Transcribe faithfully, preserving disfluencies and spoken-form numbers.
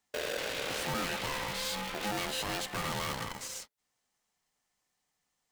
Flipas, luces paralelas.